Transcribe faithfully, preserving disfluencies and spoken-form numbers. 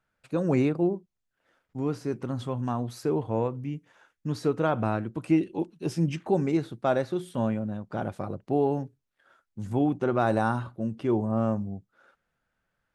que é um erro você transformar o seu hobby no seu trabalho, porque o- assim, de começo parece o sonho, né? O cara fala, pô, vou trabalhar com o que eu amo,